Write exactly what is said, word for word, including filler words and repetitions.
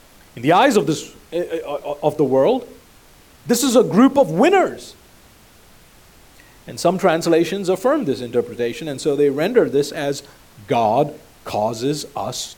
In the eyes of this of the world, this is a group of winners. And some translations affirm this interpretation, and so they render this as God causes us